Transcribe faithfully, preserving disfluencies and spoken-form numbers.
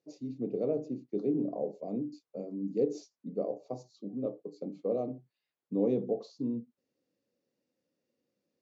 relativ, mit relativ geringem Aufwand ähm, jetzt, die wir auch fast zu hundert Prozent fördern, neue Boxen